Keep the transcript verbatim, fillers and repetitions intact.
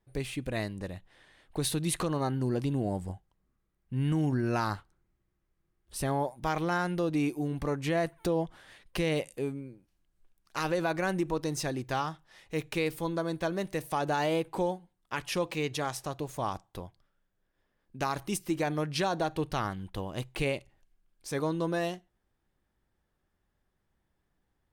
pesci prendere. Questo disco non ha nulla di nuovo. Nulla. Stiamo parlando di un progetto che ehm, aveva grandi potenzialità e che fondamentalmente fa da eco a ciò che è già stato fatto da artisti che hanno già dato tanto e che, secondo me,